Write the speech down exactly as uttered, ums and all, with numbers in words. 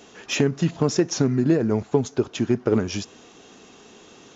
Je suis un petit Français de Saint-Mêlé à l'enfance torturé par l'injustice.